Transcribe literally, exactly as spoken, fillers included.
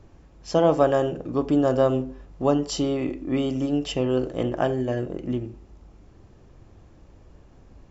Saravanan Gopinathan Wan Chay Wei Ling Cheryl and Al Lim